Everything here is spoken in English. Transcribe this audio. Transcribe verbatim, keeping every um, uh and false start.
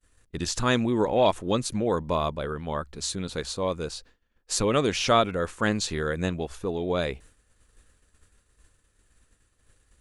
"It is time we were off once more, Bob," I remarked as soon as I saw this. "So another shot at our friends here, and then we'll fill away."